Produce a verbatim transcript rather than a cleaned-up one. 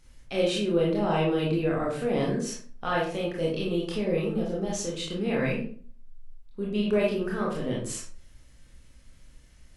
As you and I, my dear, are friends, I think that any carrying of a message to Mary would be breaking confidence.